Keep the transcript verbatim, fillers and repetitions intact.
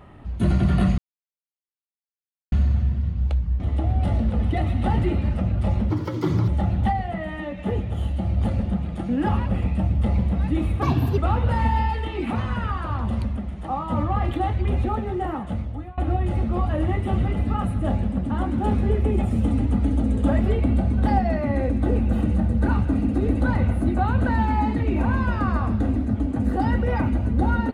Get ready! Epic! Lock! Defense! Alright, let me show you now. We are going to go a little bit faster. And perfectly fit. Ready? Epic! Lock! Defense!